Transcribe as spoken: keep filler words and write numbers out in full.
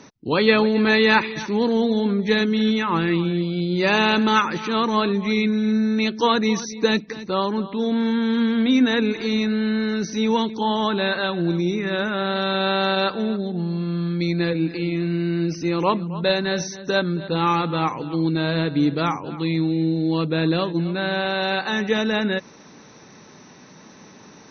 ويوم يحشرهم جميعا يا معشر الجن قد استكثرتم من الإنس وقال أولياؤهم من الإنس ربنا استمتع بعضنا ببعض وبلغنا أجلنا